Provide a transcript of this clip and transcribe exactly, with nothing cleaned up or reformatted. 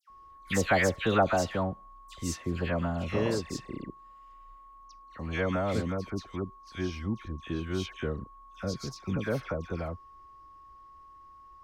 Mais ça respire la passion. Puis c'est vraiment genre, c'est... c'est... Vraiment, vraiment, tu sais, tu joues, puis c'est juste comme... Tu sais, tout le reste, ça te l'air